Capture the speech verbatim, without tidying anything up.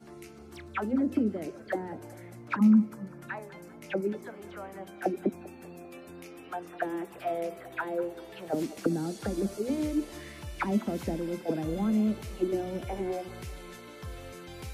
I'm gonna say this, that um, I, I recently joined a, a, a months back, and I, you know, the mounts I listened in, I felt that it was what I wanted, you know, and